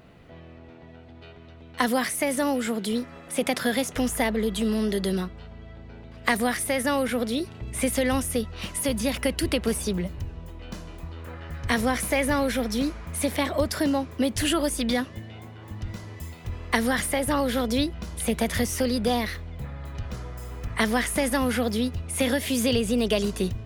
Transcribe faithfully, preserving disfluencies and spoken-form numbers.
Avoir seize ans aujourd'hui, c'est être responsable du monde de demain. Avoir seize ans aujourd'hui, c'est se lancer, se dire que tout est possible. Avoir seize ans aujourd'hui, c'est faire autrement, mais toujours aussi bien. Avoir seize ans aujourd'hui, c'est être solidaire. Avoir seize ans aujourd'hui, c'est refuser les inégalités.